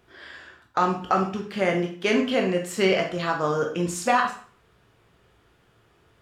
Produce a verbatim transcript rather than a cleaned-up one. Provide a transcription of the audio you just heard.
Om, om du kan genkende til, at det har været en svær